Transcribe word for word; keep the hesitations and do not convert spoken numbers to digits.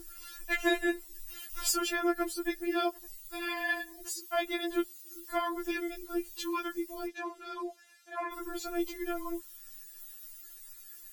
So Chandler comes to pick me up, and I get into the car with him and like two other people I don't know, and one other person I do know.